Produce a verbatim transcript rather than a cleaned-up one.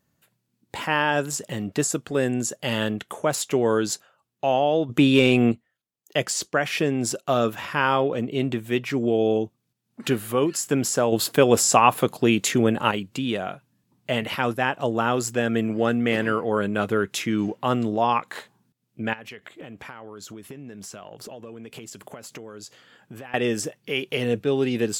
paths and disciplines and questors all being expressions of how an individual devotes themselves philosophically to an idea, and how that allows them in one manner or another to unlock magic and powers within themselves. Although in the case of questors, that is a, an ability that is